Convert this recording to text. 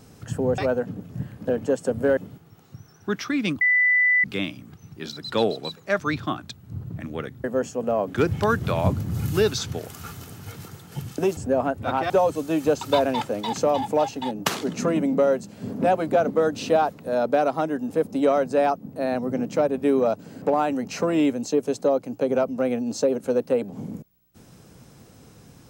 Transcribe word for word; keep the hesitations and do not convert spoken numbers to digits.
For weather, they're just a very... Retrieving game is the goal of every hunt, and what a very versatile dog. Good bird dog lives for. These they'll hunt. Okay. The dogs will do just about anything. We saw them flushing and retrieving birds. Now we've got a bird shot uh, about one hundred fifty yards out, and we're going to try to do a blind retrieve and see if this dog can pick it up and bring it in and save it for the table.